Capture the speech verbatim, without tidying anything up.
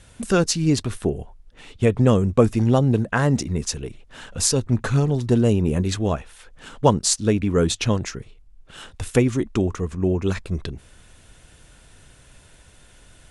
Thirty years before, he had known, both in London and in Italy, a certain Colonel Delaney and his wife, once Lady Rose Chantry, the favourite daughter of Lord Lackington.